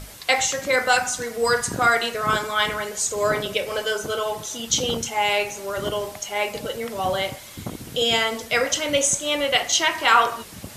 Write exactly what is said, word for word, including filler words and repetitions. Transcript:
Extra Care Bucks rewards card either online or in the store, and you get one of those little keychain tags or a little tag to put in your wallet. And every time they scan it at checkout,